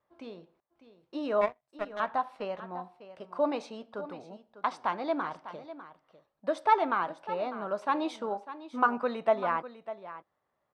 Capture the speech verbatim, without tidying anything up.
Io sono nata a Fermo, che come ci detto tu, sta nelle Marche. Dove sta le Marche? Non lo sa nessuno, manco gli italiani.